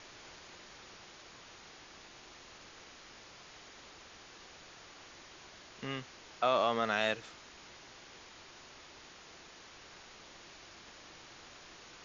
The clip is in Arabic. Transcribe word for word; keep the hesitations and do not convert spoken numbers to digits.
امم. اه اه، ما انا عارف.